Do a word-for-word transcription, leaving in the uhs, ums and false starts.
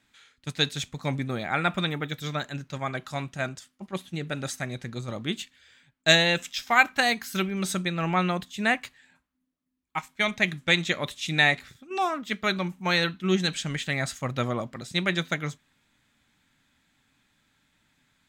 to wtedy coś pokombinuję, ale na pewno nie będzie to żaden edytowany content, po prostu nie będę w stanie tego zrobić. W czwartek zrobimy sobie normalny odcinek, a w piątek będzie odcinek, no, gdzie będą moje luźne przemyślenia z For Developers. Nie będzie to tak roz...